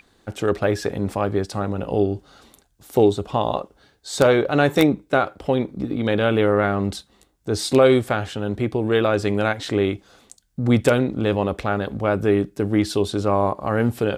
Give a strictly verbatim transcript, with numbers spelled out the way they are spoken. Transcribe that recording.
to replace it in five years' time when it all falls apart. So, and I think that point that you made earlier around the slow fashion and people realizing that actually we don't live on a planet where the, the resources are, are infinite